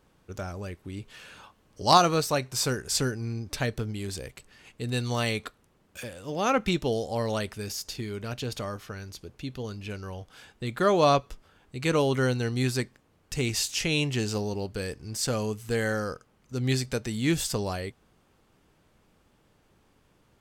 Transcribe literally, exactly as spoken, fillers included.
that like we a lot of us like the cer- certain type of music, and then like a lot of people are like this too, not just our friends but people in general. They grow up, they get older, and their music taste changes a little bit, and so their the music that they used to like